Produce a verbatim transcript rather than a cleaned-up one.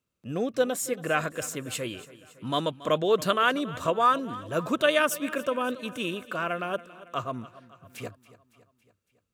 नूतनस्य ग्राहकस्य विषये मम प्रबोधनानि भवान् लघुतया स्वीकृतवान् इति कारणात् अहं व्यग्रः।